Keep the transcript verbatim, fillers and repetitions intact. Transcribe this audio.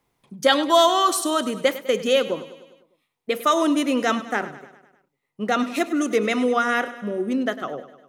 Jangowo soodi defte jeegom ɗe fawndiri ngam tarde ngam heɓlude mémoire mo windata o